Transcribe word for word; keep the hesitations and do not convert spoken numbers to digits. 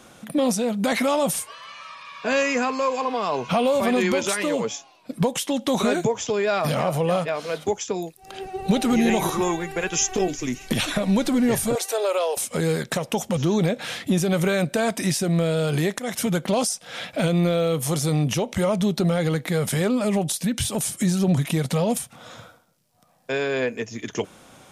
Mazer, dag Ralf. Hey, hallo allemaal. Hallo vanuit Bokstel. Zijn, jongens. Bokstel toch, vanuit hè? Bokstel, ja. Ja, ja, voilà. Ja, ja, vanuit Bokstel. Moeten we nu nog... Gevlogen. Ik ben net een strontvlieg. Ja, moeten we nu nog voorstellen, Ralf. Uh, ik ga het toch maar doen, hè. In zijn vrije tijd is hem uh, leerkracht voor de klas. En uh, voor zijn job ja, doet hem eigenlijk uh, veel rond strips. Of is het omgekeerd, Ralf? Uh, het, het klopt.